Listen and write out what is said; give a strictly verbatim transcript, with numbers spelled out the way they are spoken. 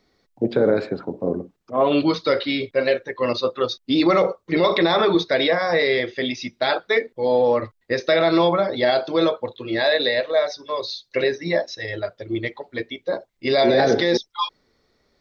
Muchas gracias, Juan Pablo. No, un gusto aquí tenerte con nosotros. Y bueno, primero que nada me gustaría eh, felicitarte por esta gran obra. Ya tuve la oportunidad de leerla hace unos tres días, eh, la terminé completita y la verdad es que Felicidades. es